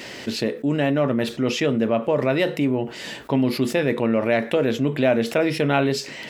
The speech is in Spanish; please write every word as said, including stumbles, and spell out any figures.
una enorme explosión de vapor radiactivo, como sucede con los reactores nucleares tradicionales,